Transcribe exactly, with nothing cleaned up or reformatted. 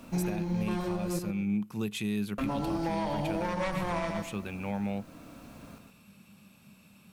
that may cause some glitches or people talking over each other more so than normal.